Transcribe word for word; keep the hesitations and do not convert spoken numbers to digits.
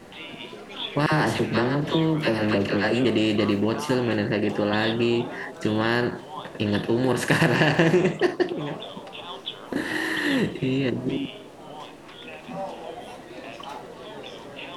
Wah, asik banget tuh, pengen balik lagi jadi jadi bocil mainin kayak gitu lagi. Cuman inget umur sekarang. Iya.